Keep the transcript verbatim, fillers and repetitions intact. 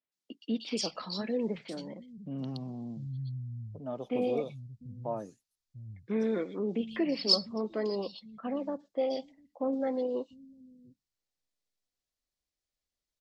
い位置が変わるんですよね。うーん。なるほでど。はい。うん、うん、びっくりします、ほんとに。体ってこんなに